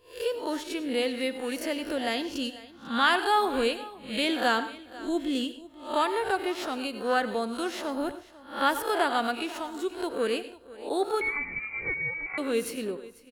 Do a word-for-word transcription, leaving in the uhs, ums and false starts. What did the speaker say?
এই পশ্চিম রেলওয়ে পরিচালিত লাইনটি মারগাঁও হয়ে বেলগাম, হুবলি, কর্ণাটকের সঙ্গে গোয়ার বন্দর শহর ভাস্কো দা গামাকে সংযুক্ত করে ঔপনিবেশিক হয়েছিল।